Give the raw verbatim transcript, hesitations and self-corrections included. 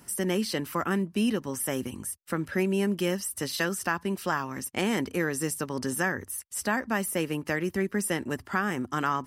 destination for unbeatable savings. From premium gifts to show-stopping flowers and irresistible desserts, start by saving thirty-three percent with Prime on all